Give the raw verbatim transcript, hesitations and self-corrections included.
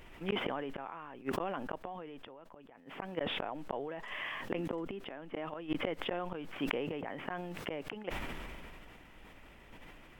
於是我哋就啊，如果能夠幫佢哋做一個人生嘅相簿呢，令到啲長者可以即係將佢自己嘅人生嘅經歷